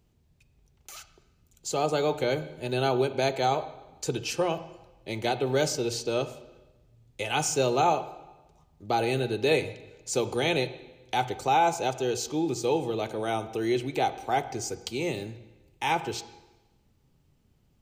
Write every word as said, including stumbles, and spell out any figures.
So I was like, okay. And then I went back out to the trunk and got the rest of the stuff. And I sell out by the end of the day. So granted, after class, after school is over, like around three-ish, we got practice again after